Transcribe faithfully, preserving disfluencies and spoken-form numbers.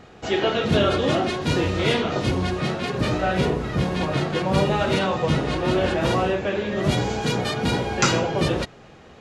Cita temperatura, se quema. Cuando quema una área o cuando no le da peligro, tenemos protección.